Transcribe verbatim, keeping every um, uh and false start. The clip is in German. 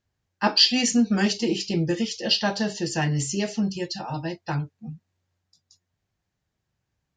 Abschließend möchte ich dem Berichterstatter für seine sehr fundierte Arbeit danken.